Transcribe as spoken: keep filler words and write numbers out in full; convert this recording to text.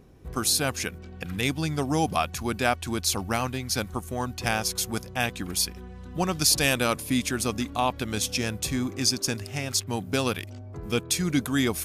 Perception, enabling the robot to adapt to its surroundings and perform tasks with accuracy. One of the standout features of the Optimus Gen two is its enhanced mobility. The two degree of